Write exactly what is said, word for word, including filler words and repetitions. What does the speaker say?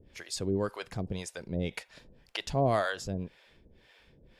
So we work with companies that make guitars and